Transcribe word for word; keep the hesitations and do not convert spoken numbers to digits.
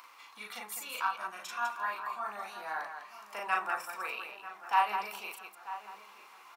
You can see up in the top right corner here the number three. That indicates